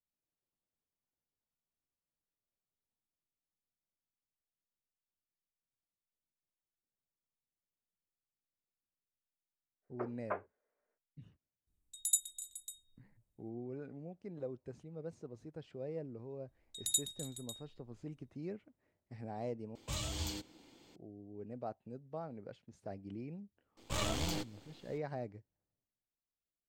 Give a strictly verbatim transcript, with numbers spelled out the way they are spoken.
وننام. وممكن لو التسليمة بس بسيطة شوية، اللي هو السيستمز ما فيهاش تفاصيل كتير، احنا عادي ممكن ونبعت نطبع، ما نبقاش مستعجلين، ما فيش اي حاجة.